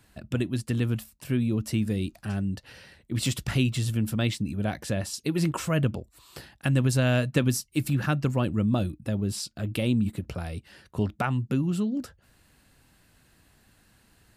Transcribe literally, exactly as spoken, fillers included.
but it was delivered through your T V, and it was just pages of information that you would access. It was incredible. And there was a there was if you had the right remote, there was a game you could play called Bamboozled.